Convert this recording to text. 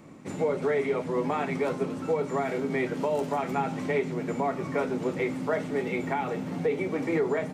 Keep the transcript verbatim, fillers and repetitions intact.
Sports Radio for reminding us of the sports writer who made the bold prognostication when DeMarcus Cousins was a freshman in college that he would be arrested.